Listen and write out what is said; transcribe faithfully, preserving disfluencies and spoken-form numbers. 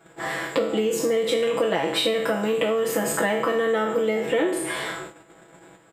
तो प्लीज़ मेरे चैनल को लाइक शेयर कमेंट और सब्सक्राइब करना ना भूलें फ्रेंड्स।